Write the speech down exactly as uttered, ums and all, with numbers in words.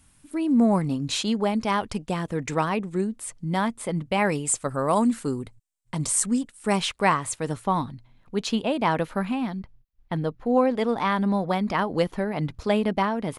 Every morning she went out to gather dried roots, nuts, and berries for her own food, and sweet fresh grass for the fawn, which he ate out of her hand. And the poor little animal went out with her and played about as